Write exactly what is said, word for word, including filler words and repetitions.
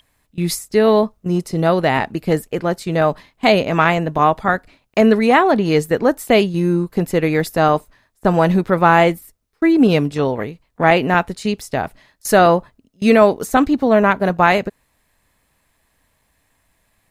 You still need to know that because it lets you know, hey, am I in the ballpark? And the reality is that let's say you consider yourself someone who provides premium jewelry, right? Not the cheap stuff. So, you know, some people are not going to buy it